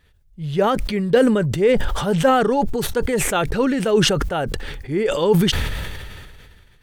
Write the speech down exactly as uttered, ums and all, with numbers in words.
या किंडलमध्ये हजारो पुस्तके साठवली जाऊ शकतात. हे अविश्